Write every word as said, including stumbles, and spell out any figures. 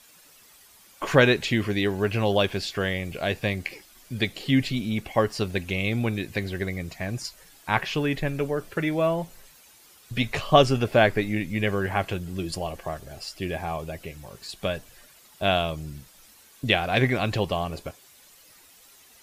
credit to for the original Life is Strange, I think the Q T E parts of the game, when things are getting intense, actually tend to work pretty well because of the fact that you, you never have to lose a lot of progress due to how that game works. But, um, yeah, I think Until Dawn is better.